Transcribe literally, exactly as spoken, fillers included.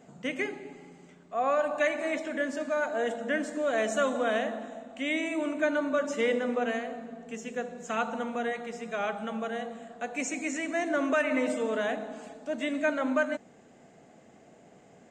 ठीक है। और कई कई स्टूडेंट्सों का स्टूडेंट्स को ऐसा हुआ है कि उनका नंबर छह नंबर है, किसी का सात नंबर है, किसी का आठ नंबर है, और किसी किसी में नंबर ही नहीं शो हो रहा है। तो जिनका नंबर नहीं